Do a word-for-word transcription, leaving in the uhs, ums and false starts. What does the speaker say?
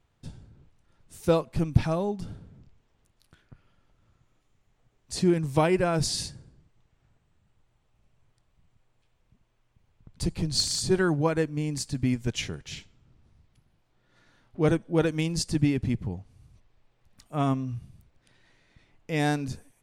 felt compelled to invite us to consider what it means to be the church, what it, what it means to be a people. Um, and